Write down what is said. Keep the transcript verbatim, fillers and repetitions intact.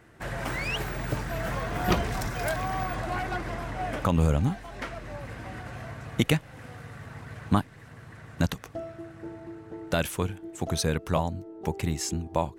Kan du høre henne? Ikke? Nei, nettopp. Derfor fokuserer Plan på krisen bak.